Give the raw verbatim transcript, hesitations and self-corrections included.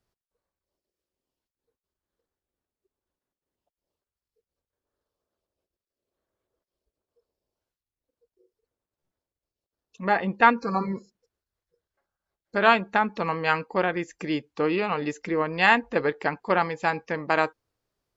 Beh, intanto non, però intanto non mi ha ancora riscritto. Io non gli scrivo niente perché ancora mi sento imbarazzato.